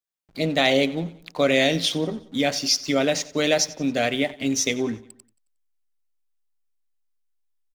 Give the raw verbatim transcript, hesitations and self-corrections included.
en Daegu, Corea del Sur, y asistió a la escuela secundaria en Seúl.